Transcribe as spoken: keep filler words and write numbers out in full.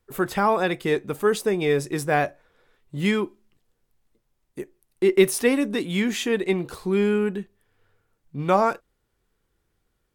for towel etiquette, the first thing is, is that you, it, it stated that you should include not,